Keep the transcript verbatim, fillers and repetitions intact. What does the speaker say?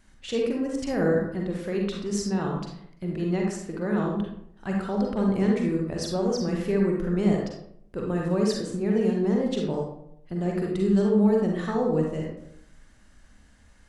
Shaken with terror and afraid to dismount and be next the ground, I called upon Andrew as well as my fear would permit, but my voice was nearly unmanageable, and I could do little more than howl with it.